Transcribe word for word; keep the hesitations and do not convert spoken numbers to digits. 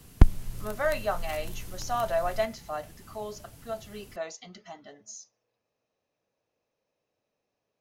From a very young age, Rosado identified with the cause of Puerto Rico's independence.